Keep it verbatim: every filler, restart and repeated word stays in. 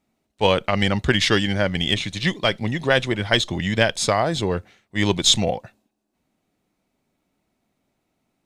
but I mean, I'm pretty sure you didn't have any issues. Did you, like, when you graduated high school, were you that size or were you a little bit smaller?